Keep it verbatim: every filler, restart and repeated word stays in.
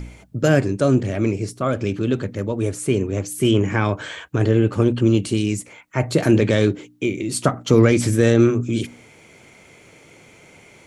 burden, doesn't it? I mean, historically, if we look at what we have seen, we have seen how minority communities had to undergo structural racism.